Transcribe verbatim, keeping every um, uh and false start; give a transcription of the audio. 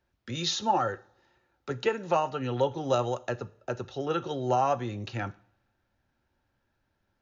Be smart, but get involved on your local level at the, at the political lobbying camp.